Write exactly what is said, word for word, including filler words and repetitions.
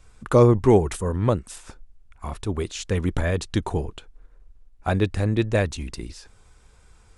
go abroad for a month, after which they repaired to court, and attended their duties.